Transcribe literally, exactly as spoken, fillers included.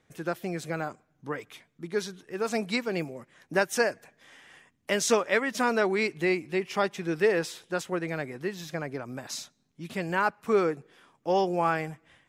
that thing is going to break because it, it doesn't give anymore. That's it. And so every time that we they, they try to do this, that's where they're going to get. They're just going to get a mess. You cannot put old wine